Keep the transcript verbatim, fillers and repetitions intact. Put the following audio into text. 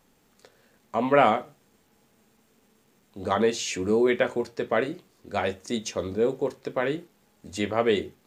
আমরা গানের সুরেও এটা করতে পারি, গায়ত্রী ছন্দেও করতে পারি, যেভাবে